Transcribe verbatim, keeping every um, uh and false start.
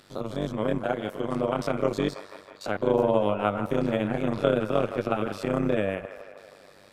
a los años noventa, que fue cuando Guns N' Roses sacó la canción de Knocking on Heaven's Door, que es la versión de,